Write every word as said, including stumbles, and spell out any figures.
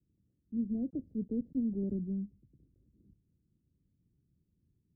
незнайка в цветочном городе